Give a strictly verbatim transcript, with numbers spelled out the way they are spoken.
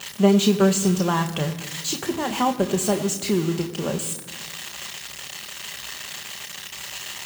Then she burst into laughter. She could not help it, the sight was too ridiculous.